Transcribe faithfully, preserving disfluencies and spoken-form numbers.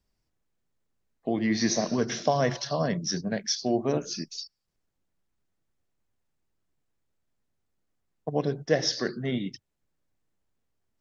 Paul uses that word five times in the next four verses. What a desperate need